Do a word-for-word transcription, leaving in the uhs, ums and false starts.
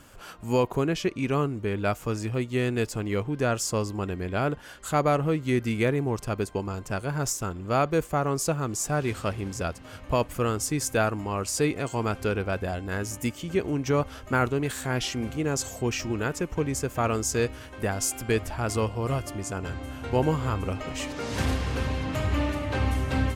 واکنش ایران به لفاظی‌های نتانیاهو در سازمان ملل خبرهای دیگری مرتبط با منطقه هستند و به فرانسه هم سری خواهیم زد. پاپ فرانسیس در مارسی اقامت داره و در نزدیکی اونجا مردمی خشمگین از خشونت پلیس فرانسه دست به تظاهرات میزنن. با ما همراه باشید.